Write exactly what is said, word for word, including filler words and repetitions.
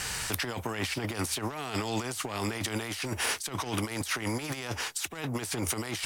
military operation against Iran. All this while NATO nation, so-called mainstream media, spread misinformation